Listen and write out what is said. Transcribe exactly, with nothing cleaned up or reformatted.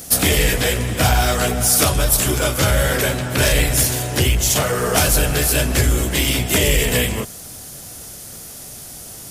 Skimming barren summits to the verdant plains, each horizon is a new beginning.